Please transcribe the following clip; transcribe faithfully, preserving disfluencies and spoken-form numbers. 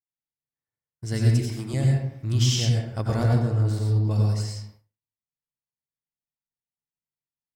Завидев меня, нищая обрадованно заулыбалась.